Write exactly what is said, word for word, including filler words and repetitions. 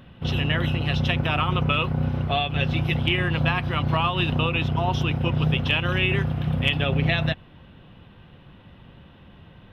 And everything has checked out on the boat. Um, as you can hear in the background, probably the boat is also equipped with a generator, and uh, we have that